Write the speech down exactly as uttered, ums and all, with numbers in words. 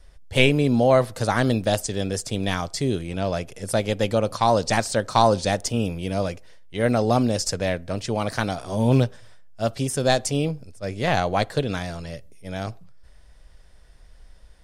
pay me more because I'm invested in this team now too. You know, like it's like if they go to college, that's their college, that team. You know, like you're an alumnus to there. Don't you want to kind of own a piece of that team? It's like, yeah, why couldn't I own it? You know.